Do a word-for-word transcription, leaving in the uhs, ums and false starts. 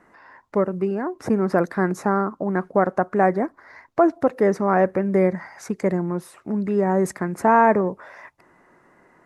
por día, si nos alcanza una cuarta playa, pues porque eso va a depender si queremos un día descansar o